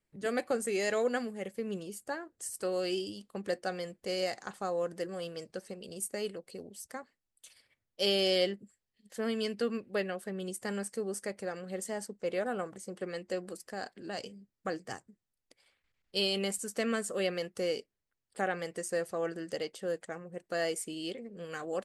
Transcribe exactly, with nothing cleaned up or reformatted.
Yo me considero una mujer feminista, estoy completamente a favor del movimiento feminista y lo que busca. El movimiento, bueno, feminista no es que busca que la mujer sea superior al hombre, simplemente busca la igualdad. En estos temas, obviamente, claramente estoy a favor del derecho de que la mujer pueda decidir en un aborto.